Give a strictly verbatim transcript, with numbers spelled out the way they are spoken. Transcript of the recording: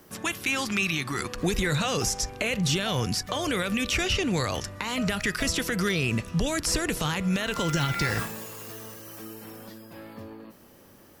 Whitfield Media Group with your hosts, Ed Jones, owner of Nutrition World, and Doctor Christopher Green, board certified medical doctor.